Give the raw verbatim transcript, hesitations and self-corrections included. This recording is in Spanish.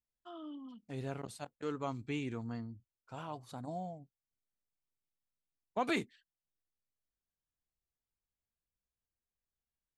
¡Ah! Era Rosario el vampiro, men. Causa, no. ¡Vampi!